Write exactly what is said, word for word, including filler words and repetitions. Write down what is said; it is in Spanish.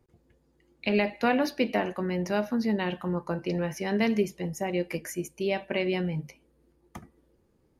El actual hospital comenzó a funcionar como continuación del dispensario que existía previamente.